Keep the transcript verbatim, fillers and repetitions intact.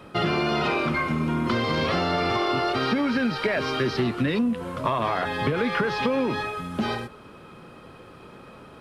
Susan's guests this evening are Billy Crystal,